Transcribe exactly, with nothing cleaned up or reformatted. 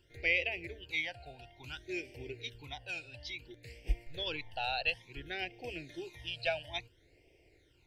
Pera hirung eya konut kuna e guru ikuna e cigu. Noritare rina kunungku ijang